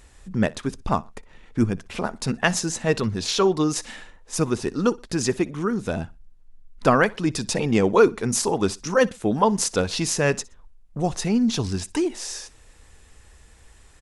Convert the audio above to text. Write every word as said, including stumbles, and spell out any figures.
met with Puck, who had clapped an ass's head on his shoulders so that it looked as if it grew there. Directly Titania awoke and saw this dreadful monster, she said, "What angel is this?"